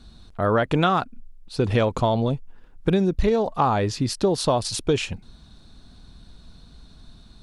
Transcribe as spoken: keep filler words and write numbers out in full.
"I reckon not," said Hale calmly, but in the pale eyes he still saw suspicion.